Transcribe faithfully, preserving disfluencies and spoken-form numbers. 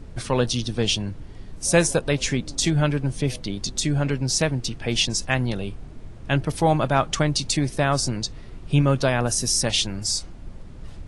Nephrology Division says that they treat two hundred fifty to two hundred seventy patients annually and perform about twenty-two thousand hemodialysis sessions.